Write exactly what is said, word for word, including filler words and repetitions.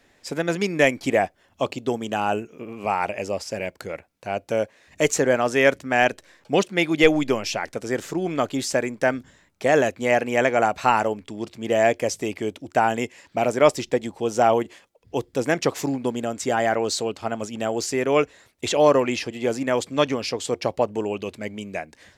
Szerintem ez mindenkire, aki dominál, vár ez a szerepkör. Tehát uh, egyszerűen azért, mert most még ugye újdonság. Tehát azért Froome-nak is szerintem kellett nyernie legalább három túrt, mire elkezdték őt utálni. Bár azért azt is tegyük hozzá, hogy ott az nem csak Froome dominanciájáról szólt, hanem az Ineoséről, és arról is, hogy ugye az Ineos nagyon sokszor csapatból oldott meg mindent.